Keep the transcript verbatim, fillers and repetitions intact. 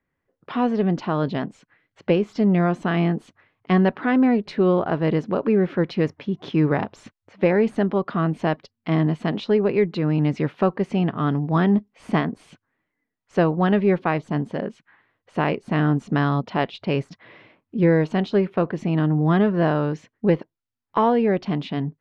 positive intelligence. It's based in neuroscience, and the primary tool of it is what we refer to as P Q reps. It's a very simple concept, and essentially what you're doing is you're focusing on one sense. So one of your five senses, sight, sound, smell, touch, taste, you're essentially focusing on one of those with all your attention,